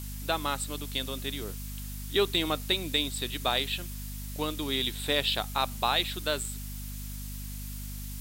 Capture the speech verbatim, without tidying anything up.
da máxima do candle anterior. Eu tenho uma tendência de baixa quando ele fecha abaixo das